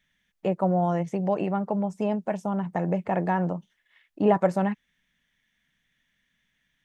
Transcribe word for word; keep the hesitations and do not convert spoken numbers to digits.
que como decís vos, iban como cien personas tal vez cargando, y las personas